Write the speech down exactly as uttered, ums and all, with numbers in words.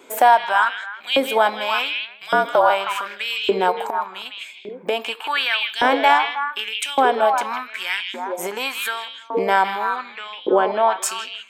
saba mwezi wa Mei mwaka wa elfu mbili na kumi, Benki Kuu ya Uganda ilitoa noti mpya zilizo na muundo wa noti